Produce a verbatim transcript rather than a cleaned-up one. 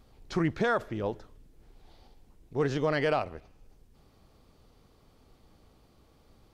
to repair a field, what is he going to get out of it?